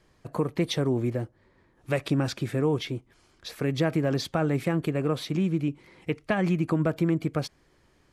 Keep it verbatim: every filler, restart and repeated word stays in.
corteccia ruvida, vecchi maschi feroci, sfregiati dalle spalle ai fianchi da grossi lividi e tagli di combattimenti passati.